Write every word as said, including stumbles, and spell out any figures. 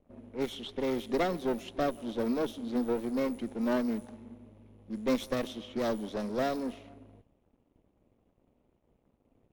esses três grandes obstáculos ao nosso desenvolvimento econômico e bem-estar social dos angolanos,